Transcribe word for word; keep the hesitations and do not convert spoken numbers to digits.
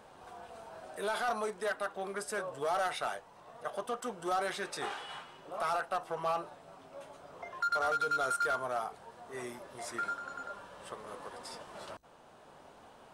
এলাকার মধ্যে একটা কংগ্রেসের জোয়ার আসায় কতটুক জোয়ার এসেছে তার একটা প্রমাণ করার জন্য আজকে আমরা এই মিছিল সংগ্রহ করেছি।